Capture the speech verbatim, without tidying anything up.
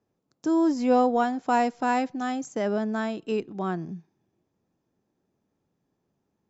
two zero one five five nine seven nine eight one